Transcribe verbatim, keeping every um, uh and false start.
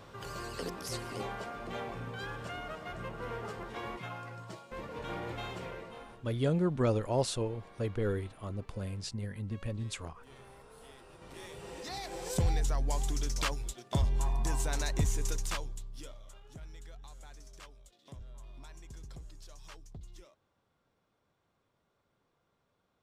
My younger brother also lay buried on the plains near Independence Rock. Soon as I walk through the door, uh, designer is at the toe. Yeah, young nigga off out his dough. Uh, my nigga come get your hoe. Yeah.